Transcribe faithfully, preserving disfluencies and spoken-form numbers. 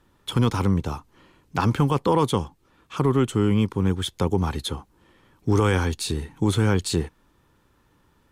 전혀 다릅니다. 남편과 떨어져 하루를 조용히 보내고 싶다고 말이죠. 울어야 할지 웃어야 할지